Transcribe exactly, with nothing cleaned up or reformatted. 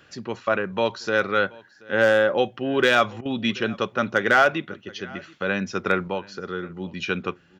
si può fare boxer eh, oppure a V di centottanta gradi, perché c'è differenza tra il boxer e il V di centottanta